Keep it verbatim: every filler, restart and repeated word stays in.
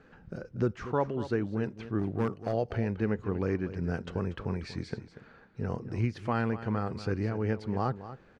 Uh, the troubles they went through weren't all pandemic related in that twenty twenty season. You know, he's finally come out and said, yeah, we had some lock.